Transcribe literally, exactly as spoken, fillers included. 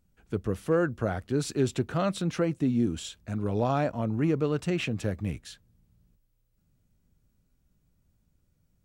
The preferred practice is to concentrate the use and rely on rehabilitation techniques.